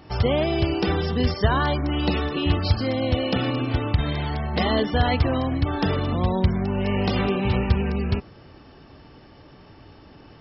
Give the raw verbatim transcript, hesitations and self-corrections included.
Stays beside me each day as I go my own way.